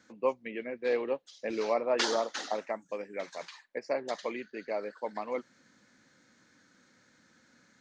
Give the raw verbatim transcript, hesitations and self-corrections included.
dos millones de euros en lugar de ayudar al campo de Gibraltar. Esa es la política de Juan Manuel.